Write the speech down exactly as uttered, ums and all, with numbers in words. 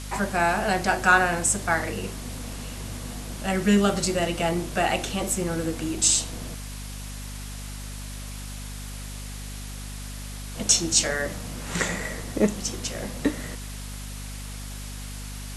Africa, and I've gone on a safari. And I'd really love to do that again, but I can't say no to the beach. A teacher. A teacher.